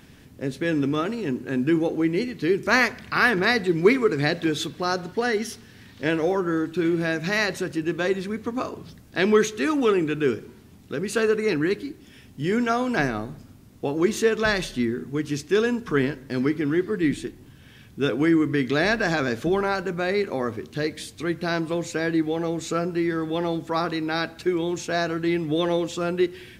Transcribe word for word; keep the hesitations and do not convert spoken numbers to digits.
and spend the money and, and do what we needed to. In fact, I imagine we would have had to have supplied the place in order to have had such a debate as we proposed. And we're still willing to do it. Let me say that again, Ricky. You know now what we said last year, which is still in print, and we can reproduce it, that we would be glad to have a four-night debate, or if it takes three times on Saturday, one on Sunday, or one on Friday night, two on Saturday, and one on Sunday,